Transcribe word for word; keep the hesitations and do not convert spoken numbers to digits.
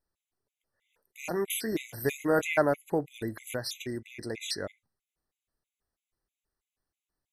Yn sydd ddim yn gan y pobl i gofrestru bleidleisio.